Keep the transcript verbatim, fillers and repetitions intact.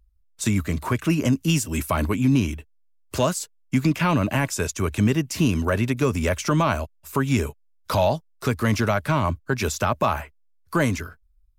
so you can quickly and easily find what you need. Plus, you can count on access to a committed team ready to go the extra mile for you. Call, click Grainger dot com, or just stop by. Grainger,